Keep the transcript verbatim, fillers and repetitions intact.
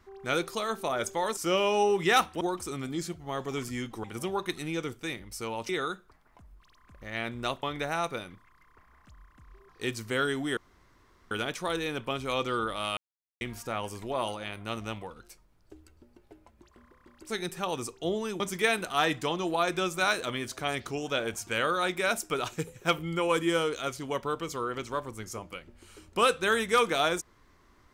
Now to clarify, as far as- So, yeah, what works in the new Super Mario Bros. U, it doesn't work in any other theme, so I'll here, and nothing's going to happen. It's very weird. And I tried it in a bunch of other, uh, game styles as well, and none of them worked. So I can tell, there's only- Once again, I don't know why it does that. I mean, it's kind of cool that it's there, I guess, but I have no idea as to what purpose or if it's referencing something. But there you go, guys.